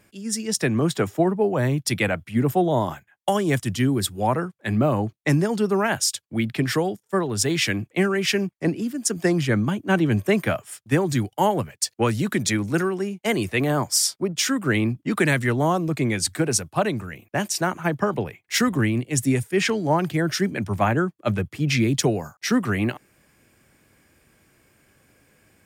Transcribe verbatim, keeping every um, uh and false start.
Easiest and most affordable way to get a beautiful lawn. All you have to do is water and mow, and they'll do the rest. Weed control, fertilization, aeration, and even some things you might not even think of. They'll do all of it, while you can do literally anything else. With TruGreen, you can have your lawn looking as good as a putting green. That's not hyperbole. TruGreen is the official lawn care treatment provider of the P G A Tour. TruGreen...